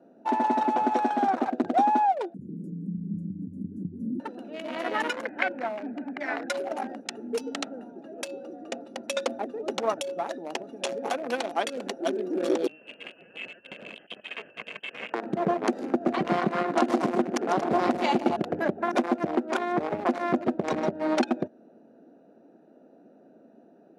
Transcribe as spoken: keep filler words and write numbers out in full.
I think it's more on the sidewalk. What can I do? I don't know. I think I think uh,